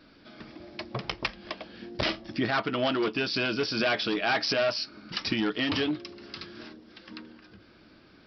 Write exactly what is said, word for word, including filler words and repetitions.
If you happen to wonder what this is, this is actually access to your engine.